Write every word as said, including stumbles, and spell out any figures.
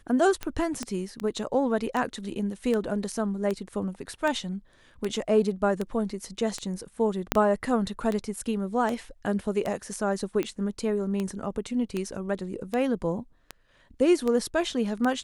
and those propensities which are already actively in the field under some related form of expression, which are aided by the pointed suggestions afforded by a current accredited scheme of life, and for the exercise of which the material means and opportunities are readily available, these will especially have much